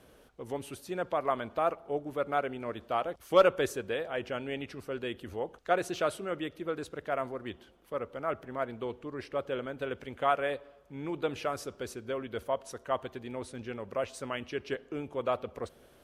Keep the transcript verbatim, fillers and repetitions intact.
Vom susține parlamentar o guvernare minoritară, fără P S D, aici nu e niciun fel de echivoc, care să-și asume obiectivele despre care am vorbit. Fără penal, primari în două tururi și toate elementele prin care nu dăm șansă P S D-ului de fapt să capete din nou sânge în obraj și să mai încerce încă o dată prost.